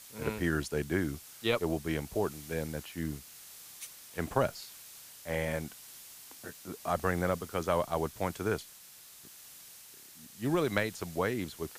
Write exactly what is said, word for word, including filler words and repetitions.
it mm. appears they do, yep. it will be important then that you impress. And I bring that up because I, I would point to this. You really made some waves with